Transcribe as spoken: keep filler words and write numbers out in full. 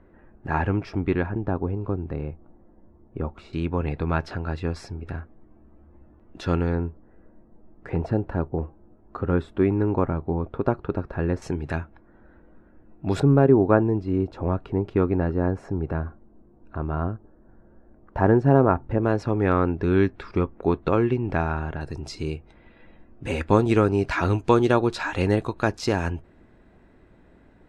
나름 준비를 한다고 한 건데 역시 이번에도 마찬가지였습니다. 저는 괜찮다고 그럴 수도 있는 거라고 토닥토닥 달랬습니다. 무슨 말이 오갔는지 정확히는 기억이 나지 않습니다. 아마 다른 사람 앞에만 서면 늘 두렵고 떨린다 라든지 매번 이러니 다음번이라고 잘 해낼 것 같지 않